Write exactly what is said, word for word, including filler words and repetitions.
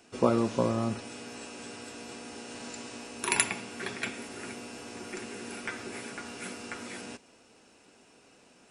Flywheel power on.